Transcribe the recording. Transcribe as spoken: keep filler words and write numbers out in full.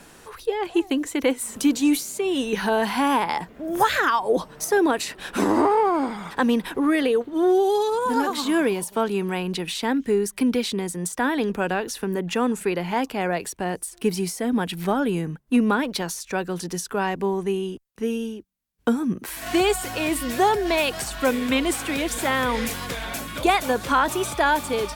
Oh, yeah, he thinks it is. Did you see her hair? Wow! So much. I mean, really, whoa! The luxurious volume range of shampoos, conditioners and styling products from the John Frieda hair care experts gives you so much volume, you might just struggle to describe all the... the... oomph. This is The Mix from Ministry of Sound. Get the party started.